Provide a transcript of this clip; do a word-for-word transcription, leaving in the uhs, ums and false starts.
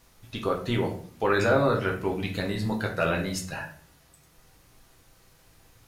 Político activo por el lado del republicanismo catalanista.